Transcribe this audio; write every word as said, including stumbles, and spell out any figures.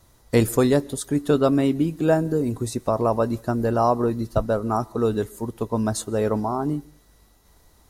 E il foglietto scritto da May Bigland, in cui si parlava di candelabro e di tabernacolo e del furto commesso dai Romani?